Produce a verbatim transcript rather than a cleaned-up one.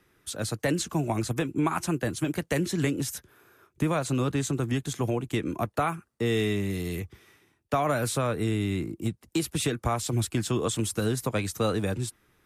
altså dansekonkurrencer, hvem, maratondans, hvem kan danse længst? Det var altså noget af det, som der virkelig slog hårdt igennem. Og der, øh, der var der altså øh, et, et specielt par, som har skilt sig ud, og som stadig står registreret i verdens